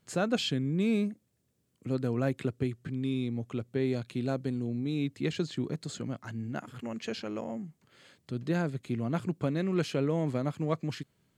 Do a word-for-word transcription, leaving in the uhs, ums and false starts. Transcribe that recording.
הצד השני, לא יודע, אולי כלפי פנים, או כלפי הקהילה הבינלאומית, יש איזשהו אתוס שאומר, אנחנו אנשי שלום, אתה יודע, וכאילו, אנחנו פנינו לשלום, ואנחנו רק מושיט